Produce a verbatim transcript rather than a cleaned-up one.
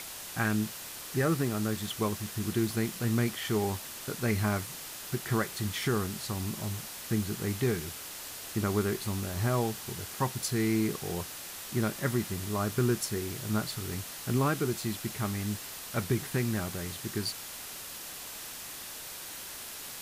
And the other thing I notice wealthy people do is they, they make sure that they have the correct insurance on, on things that they do. You know, whether it's on their health or their property or, you know, everything, liability and that sort of thing. And liability is becoming a big thing nowadays because